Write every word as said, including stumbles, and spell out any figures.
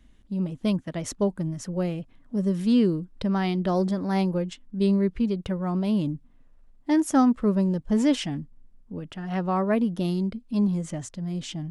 You may think that I spoke in this way with a view to my indulgent language being repeated to Romayne, and so improving the position which I have already gained in his estimation.